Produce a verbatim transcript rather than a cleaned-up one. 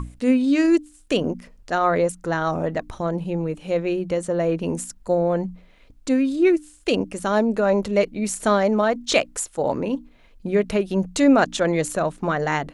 Do you think, Darius glowered upon him with heavy, desolating scorn, do you think as I'm going to let you sign my cheques for me? You're taking too much on yourself, my lad.